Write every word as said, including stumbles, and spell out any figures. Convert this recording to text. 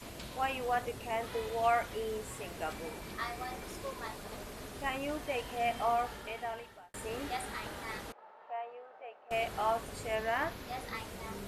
Why you want to come to work in Singapore? I want to school my home. Can you take care of elderly person? Yes, I can. Can you take care of children? Yes, I can.